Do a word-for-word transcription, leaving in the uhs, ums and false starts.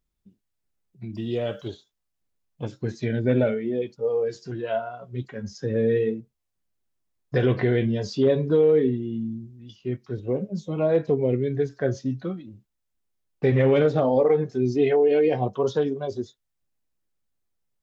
Un día, pues las cuestiones de la vida y todo esto ya me cansé de, de lo que venía haciendo y dije, pues bueno, es hora de tomarme un descansito y tenía buenos ahorros, entonces dije, voy a viajar por seis meses.